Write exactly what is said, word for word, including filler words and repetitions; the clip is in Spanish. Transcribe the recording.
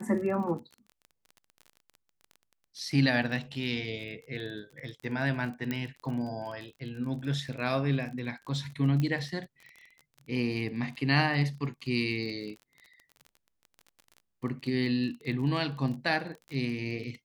servido mucho. Sí, la verdad es que el, el tema de mantener como el, el núcleo cerrado de, la, de las cosas que uno quiere hacer, eh, más que nada es porque, porque el, el uno al contar eh,